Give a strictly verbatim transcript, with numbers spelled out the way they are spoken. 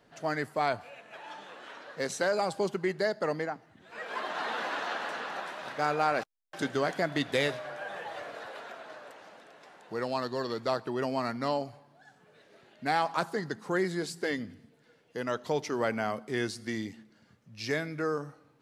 twenty-five. It says I'm supposed to be dead, pero mira. I got a lot of to do. I can't be dead. We don't want to go to the doctor. We don't want to know. Now, I think the craziest thing in our culture right now is the gender